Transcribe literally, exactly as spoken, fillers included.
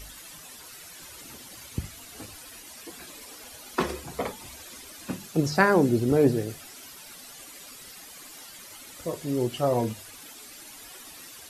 And the sound is amazing. Twelve-year-old child